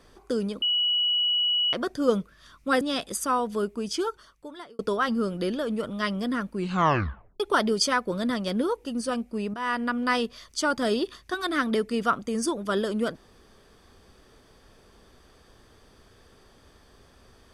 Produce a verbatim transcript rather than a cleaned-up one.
từ những bất thường. Ngoài nhẹ so với quý trước cũng là yếu tố ảnh hưởng đến lợi nhuận ngành ngân hàng quý hai. Kết quả điều tra của Ngân hàng Nhà nước kinh doanh quý ba năm nay cho thấy các ngân hàng đều kỳ vọng tín dụng và lợi nhuận